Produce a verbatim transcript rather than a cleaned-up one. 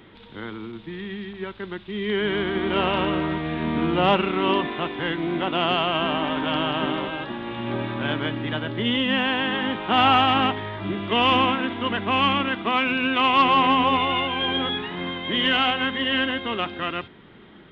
El día que me quiera, la rosa engalana se vestirá de fiesta con su mejor color y al viento las caras